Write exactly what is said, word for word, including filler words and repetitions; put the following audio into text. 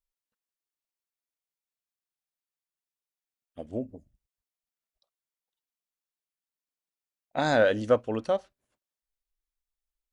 Ah bon? Ah, elle y va pour le taf?